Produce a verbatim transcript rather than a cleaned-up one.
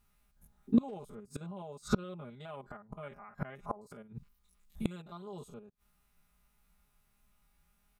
落水之后，车门要赶快打开逃生，因为当落水